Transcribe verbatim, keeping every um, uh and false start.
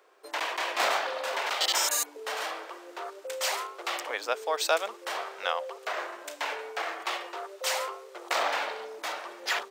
Wait, is that floor seven? No.